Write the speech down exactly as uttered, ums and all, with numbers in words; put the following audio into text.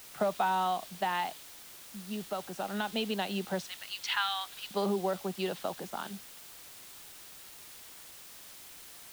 profile that you focus on, or not, maybe not you personally, but you tell people who work with you to focus on?